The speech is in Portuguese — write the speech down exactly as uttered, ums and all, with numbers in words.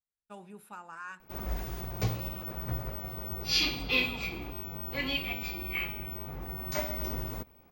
Já ouviu falar? Eh... 십일 층 문이 닫힙니다.